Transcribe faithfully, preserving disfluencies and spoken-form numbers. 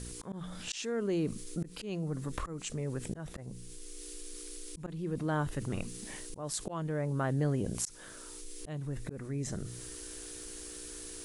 Oh, surely the king would reproach me with nothing, but he would laugh at me while squandering my millions, and with good reason.